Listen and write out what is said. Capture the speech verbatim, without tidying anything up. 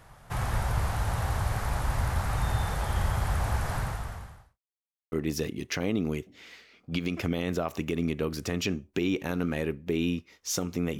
It is that you're training with, giving commands after getting your dog's attention, be animated, be something that